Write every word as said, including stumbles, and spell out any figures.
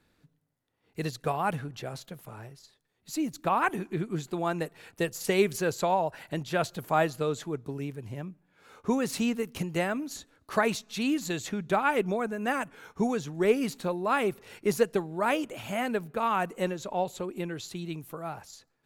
It is God who justifies. You see, it's God who, who's the one that, that saves us all and justifies those who would believe in him. Who is he that condemns? Christ Jesus, who died, more than that, who was raised to life, is at the right hand of God and is also interceding for us.